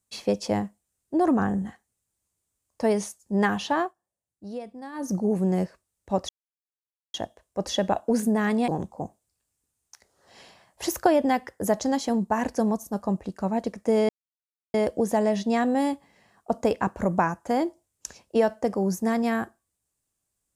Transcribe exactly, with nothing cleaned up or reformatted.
w świecie normalne. To jest nasza jedna z głównych potrzeb. Potrzeba uznania. Wszystko jednak zaczyna się bardzo mocno komplikować, gdy uzależniamy od tej aprobaty i od tego uznania